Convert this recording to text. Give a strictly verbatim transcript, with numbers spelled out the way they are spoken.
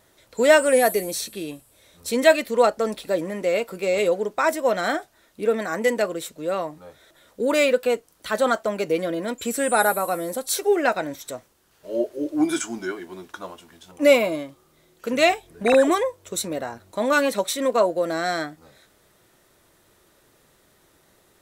도약을 해야 되는 시기. 진작에 들어왔던 기가 있는데 그게 역으로 빠지거나 이러면 안 된다 그러시고요. 네. 올해 이렇게 다져놨던 게 내년에는 빛을 바라봐가면서 치고 올라가는 수죠. 어, 어, 운세 좋은데요? 이번은 그나마 좀 괜찮은 것 같아요. 네. 근데 네. 몸은 조심해라. 건강에 적신호가 오거나 네.